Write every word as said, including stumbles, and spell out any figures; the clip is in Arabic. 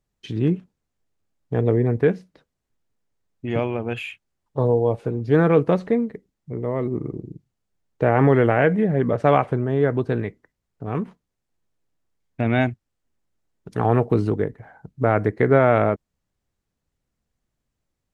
مش دي. يلا بينا نتست. يلا يا باشا. هو في الجنرال تاسكينج اللي هو التعامل العادي هيبقى سبعة في المية بوتل نيك. تمام. تمام. عنق الزجاجة بعد كده